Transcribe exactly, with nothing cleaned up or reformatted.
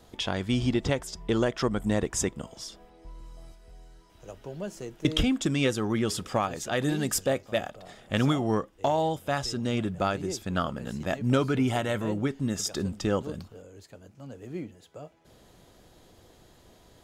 H I V, he detects electromagnetic signals. It came to me as a real surprise. I didn't expect that, and we were all fascinated by this phenomenon that nobody had ever witnessed until then.